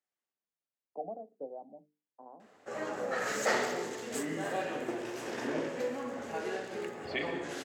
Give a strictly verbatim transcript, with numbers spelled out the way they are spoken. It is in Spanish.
¿Cómo rastreamos a Sí.